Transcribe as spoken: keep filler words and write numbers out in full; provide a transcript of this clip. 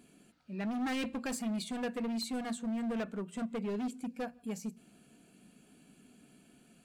En la misma época se inició en la televisión asumiendo la producción periodística y asistiendo